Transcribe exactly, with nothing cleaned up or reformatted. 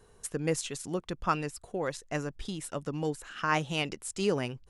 The mistress looked upon this course as a piece of the most high-handed stealing,